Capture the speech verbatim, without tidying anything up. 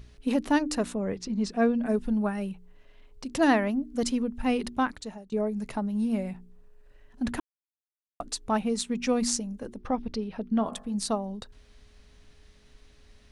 He had thanked her for it in his own open way, declaring that he would pay it back to her during the coming year, and by his rejoicing that the property had not been sold.